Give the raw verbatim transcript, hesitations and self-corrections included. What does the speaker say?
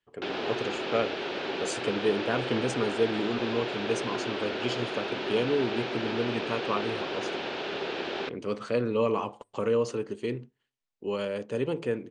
كان أطرش فعلًا، بس كان ب أنت عارف كان بيسمع إزاي؟ بيقولوا إن هو كان بيسمع أصلًا الvibrations بتاعة البيانو وبيكتب الmelody بتاعته عليها أصلًا، أنت متخيّل اللي هو العبقرية وصلت لفين؟ وتقريبًا كان